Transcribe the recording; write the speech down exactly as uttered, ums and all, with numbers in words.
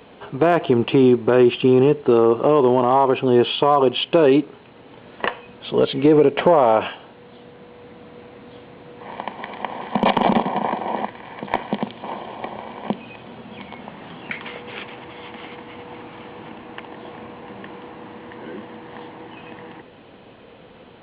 vacuum tube based unit. The other one obviously is solid state. So let's give it a try.